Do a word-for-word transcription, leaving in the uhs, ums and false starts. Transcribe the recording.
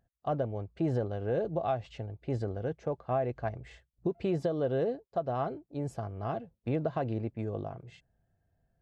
adamın pizzaları, bu aşçının pizzaları çok harikaymış. Bu pizzaları tadan insanlar bir daha gelip yiyorlarmış.